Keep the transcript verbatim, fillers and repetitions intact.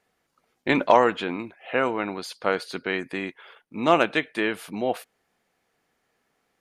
In origin, heroin was supposed to be the non-addictive morphine.